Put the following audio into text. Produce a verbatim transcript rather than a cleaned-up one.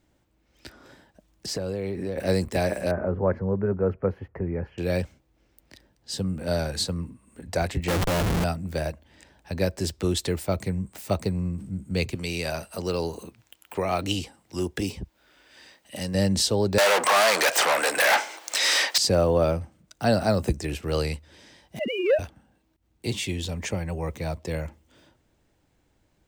So there, there, I think that uh, I was watching a little bit of Ghostbusters two yesterday. Some uh, some Doctor Jekyll on the Mountain Vet. I got this booster fucking fucking making me uh, a little groggy, loopy. And then Soledad O'Brien got thrown in there. So uh, I don't I don't think there's really any uh, issues I'm trying to work out there.